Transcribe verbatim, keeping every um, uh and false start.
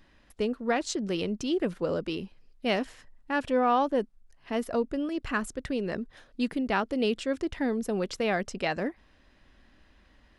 think wretchedly indeed of Willoughby, if, after all that has openly passed between them, you can doubt the nature of the terms on which they are together.